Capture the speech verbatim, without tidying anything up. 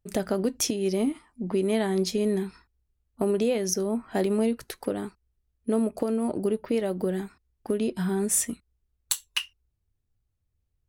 Omutaka gutiire gwine erangi ina. Omuri ezo harimu erikutukura n'omukono gurikwiragura guri ahansi.